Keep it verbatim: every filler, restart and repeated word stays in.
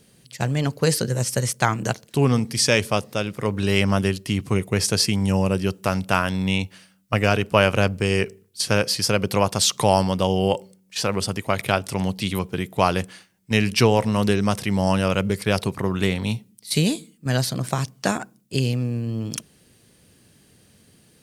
Cioè almeno questo deve essere standard. Tu non ti sei fatta il problema del tipo che questa signora di ottanta anni magari poi avrebbe si sarebbe trovata scomoda o ci sarebbe stato qualche altro motivo per il quale nel giorno del matrimonio avrebbe creato problemi? Sì, me la sono fatta e